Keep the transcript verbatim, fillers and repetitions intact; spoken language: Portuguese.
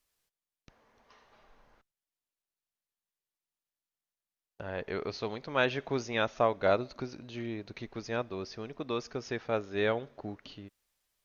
Ah, eu, eu sou muito mais de cozinhar salgado do que, de- do que cozinhar doce. O único doce que eu sei fazer é um cookie.